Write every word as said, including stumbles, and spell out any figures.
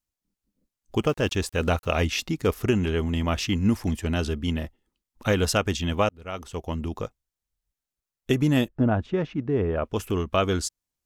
Cu toate acestea, dacă ai ști că frânele unei mașini nu funcționează bine, ai lăsat pe cineva drag să o conducă? Ei bine, în aceeași idee, apostolul Pavel